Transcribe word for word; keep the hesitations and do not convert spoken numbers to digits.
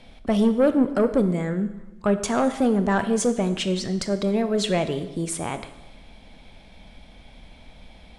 But he wouldn't open them or tell a thing about his adventures until dinner was ready, he said.